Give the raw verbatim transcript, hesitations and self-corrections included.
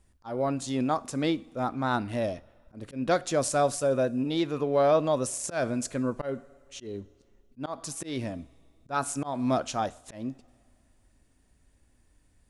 I want you not to meet that man here, and to conduct yourself so that neither the world nor the servants can reproach you. Not to see him. That's not much, I think.